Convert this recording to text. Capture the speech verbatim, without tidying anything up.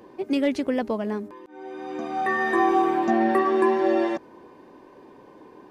நிகழ்ச்சிக்குள்ள போகலாம்.